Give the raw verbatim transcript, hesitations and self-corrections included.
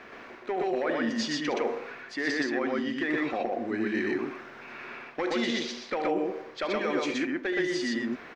都可以知足，這是我已經學會了。我知道怎樣處卑賤。